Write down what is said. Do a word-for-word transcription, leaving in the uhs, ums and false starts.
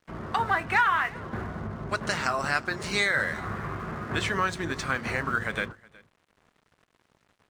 Oh my god! What the hell happened here? This reminds me of the time Hamburger had that